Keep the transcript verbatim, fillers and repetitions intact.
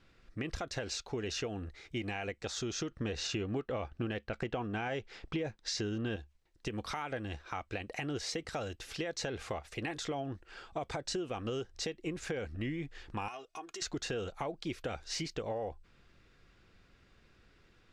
Mindretalskoalitionen i Naalakkersuisut med Siumut og Nunatta Qitornai bliver siddende. Demokraterne har blandt andet sikret et flertal for finansloven, og partiet var med til at indføre nye, meget omdiskuterede afgifter sidste år.